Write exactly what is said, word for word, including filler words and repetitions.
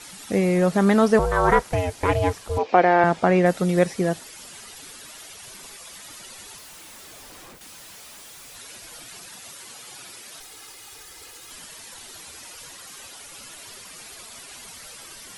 Eh, o sea, menos de una hora te, te guías como para, para ir a tu universidad.